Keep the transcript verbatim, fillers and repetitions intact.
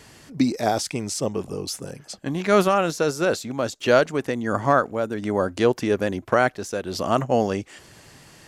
be asking some of those things. And he goes on and says this, you must judge within your heart whether you are guilty of any practice that is unholy